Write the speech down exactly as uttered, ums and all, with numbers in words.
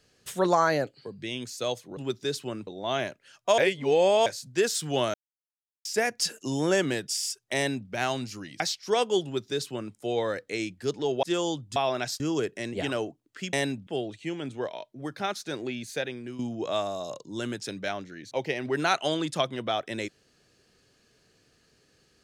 Reliant. For being self with this one, reliant. Oh, yes, this one. Set limits and boundaries. I struggled with this one for a good little while. Still do, and I still do it. And, yeah. you know, people and people, humans, we're, we're constantly setting new uh, limits and boundaries. Okay, and we're not only talking about in a